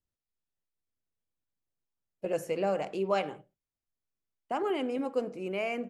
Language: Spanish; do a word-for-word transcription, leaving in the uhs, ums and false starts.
pero se logra. Y bueno, estamos en el mismo continente.